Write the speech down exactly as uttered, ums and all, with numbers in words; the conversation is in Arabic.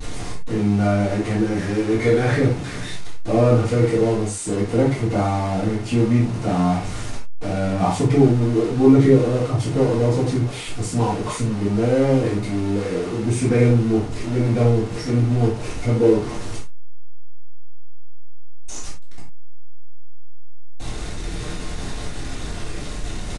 كان كان كان اخر اه انا فاكر اه بس التراك بتاع تيوبيت بتاع آه على فكره بقول لك ايه آه، على فكره انا صوتي بسمعه اقسم بالله ال- بس ده جامد موت جامد ده موت جامد موت بحبه أوي.